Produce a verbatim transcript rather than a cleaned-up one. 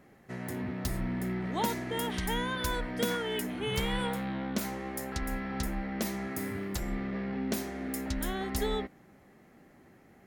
What the hell I'm doing here? I don't